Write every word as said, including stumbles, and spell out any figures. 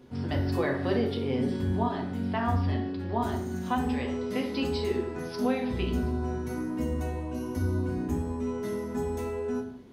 Approximate square footage is one thousand one hundred fifty-two square feet.